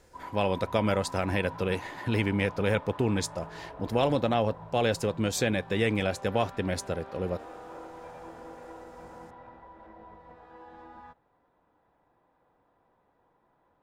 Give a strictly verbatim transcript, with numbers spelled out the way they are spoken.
Valvontakameroistahan heidät oli, liivimiehet oli helppo tunnistaa, mutta valvontanauhat paljastivat myös sen, että jengiläiset ja vahtimestarit olivat